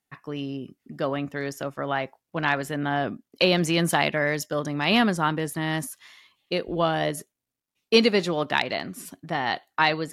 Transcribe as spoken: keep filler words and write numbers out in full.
exactly going through. So for like when I was in the A M Z Insiders building my Amazon business, it was individual guidance that I was